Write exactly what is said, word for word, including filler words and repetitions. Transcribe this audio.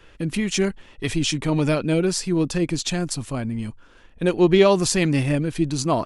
In future, if he should come without notice, he will take his chance of finding you, and it will be all the same to him if he does not.